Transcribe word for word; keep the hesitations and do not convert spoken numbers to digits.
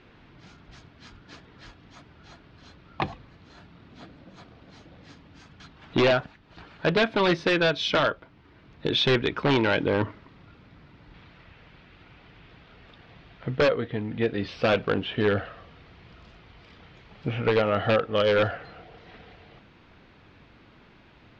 Yeah, I definitely say that's sharp. It shaved it clean right there. I bet we can get these sideburns here. This is gonna hurt later.